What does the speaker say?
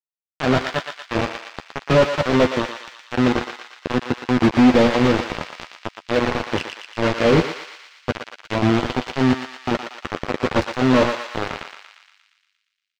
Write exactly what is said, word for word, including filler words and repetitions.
أنا جديدة يعني